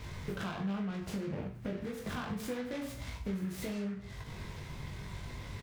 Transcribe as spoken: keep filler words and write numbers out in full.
the cotton on my table. But this cotton surface is the same